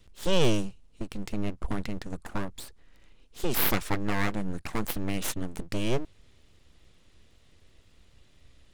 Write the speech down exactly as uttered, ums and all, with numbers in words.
He, he continued, pointing to the corpse, he suffered not in the consummation of the deed.